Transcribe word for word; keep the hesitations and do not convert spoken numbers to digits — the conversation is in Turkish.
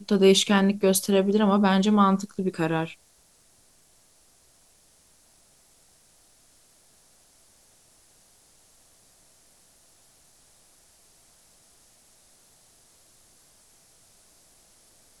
da değişkenlik gösterebilir ama bence mantıklı bir karar.